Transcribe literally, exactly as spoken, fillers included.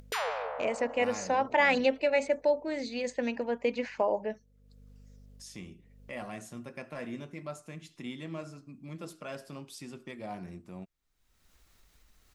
Essa eu quero Ah, é só a prainha, verdade. porque vai ser poucos dias também que eu vou ter de folga. Sim. É, lá em Santa Catarina tem bastante trilha, mas muitas praias tu não precisa pegar, né? Então,